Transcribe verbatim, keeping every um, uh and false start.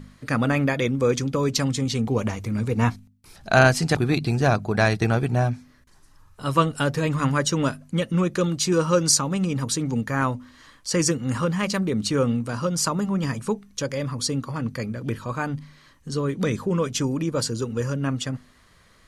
Cảm ơn anh đã đến với chúng tôi trong chương trình của Đài Tiếng Nói Việt Nam. À, xin chào quý vị thính giả của Đài Tiếng Nói Việt Nam. À, vâng, à, thưa anh Hoàng Hoa Trung ạ, nhận nuôi cơm trưa hơn sáu mươi nghìn học sinh vùng cao, xây dựng hơn hai trăm điểm trường và hơn sáu mươi ngôi nhà hạnh phúc cho các em học sinh có hoàn cảnh đặc biệt khó khăn, rồi bảy khu nội trú đi vào sử dụng với hơn năm trăm